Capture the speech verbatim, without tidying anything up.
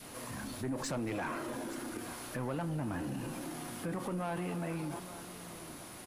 Binuksan nila. Eh walang naman. Pero kunwari may